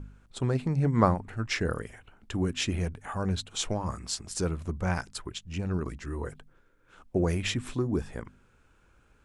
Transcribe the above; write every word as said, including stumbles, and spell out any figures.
so making him mount her chariot, to which she had harnessed swans instead of the bats which generally drew it. Away she flew with him.